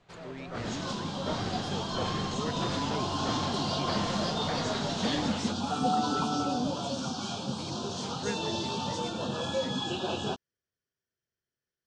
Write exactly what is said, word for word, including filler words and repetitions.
Three and three.